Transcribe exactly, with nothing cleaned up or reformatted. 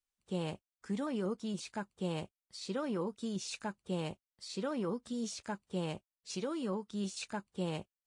形、黒い大きい四角形、白い大きい四角形、白い大きい四角形、白い大きい四角形、